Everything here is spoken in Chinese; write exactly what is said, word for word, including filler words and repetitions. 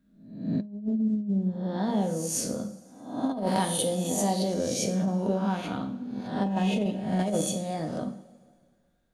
嗯，原来如此。我感觉你在这个行程规划上还蛮是蛮有经验的。